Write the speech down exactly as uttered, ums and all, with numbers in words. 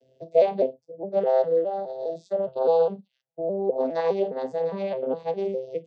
وتعبت ولا الشرطان ونعيم مثلا يعمل حديث